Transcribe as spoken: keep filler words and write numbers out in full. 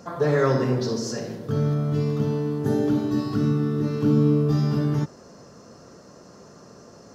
The herald angels say.